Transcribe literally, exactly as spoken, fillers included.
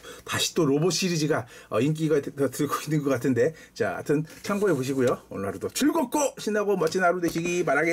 다시 또 로봇 시리즈가 인기가 들고 있는 것 같은데, 자, 하여튼 참고해 보시고요. 오늘 하루도 즐겁고 신나고 멋진 하루 되시기 바라겠습니다.